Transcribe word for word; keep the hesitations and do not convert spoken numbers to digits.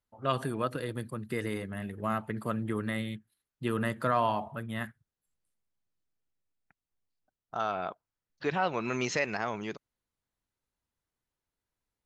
เราถือว่าตัวเองเป็นคนเกเรไหมหรือว่าเป็นคนอยู่ในอยู่ในกรอบอย่างเงี้ยเอ่อคือถ้าสมมติมันมีเส้นนะผมอยู่